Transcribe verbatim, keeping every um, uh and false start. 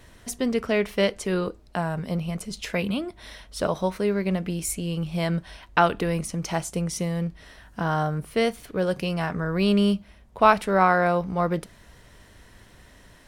He's been declared fit to um, enhance his training, so hopefully we're going to be seeing him out doing some testing soon. Um, fifth, we're looking at Marini, Quartararo, Morbidelli.